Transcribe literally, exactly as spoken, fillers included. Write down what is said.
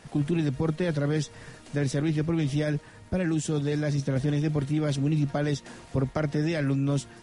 Cultura y Deporte a través del Servicio Provincial para el uso de las instalaciones deportivas municipales por parte de alumnos